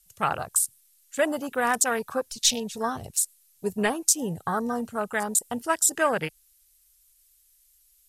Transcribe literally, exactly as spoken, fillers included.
products. Trinity grads are equipped to change lives with nineteen online programs and flexibility.